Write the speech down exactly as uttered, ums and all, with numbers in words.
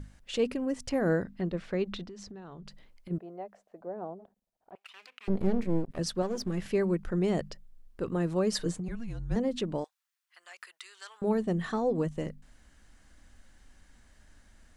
Shaken with terror and afraid to dismount and be next the ground, I called upon Andrew as well as my fear would permit, but my voice was nearly unmanageable, and I could do little more than howl with it.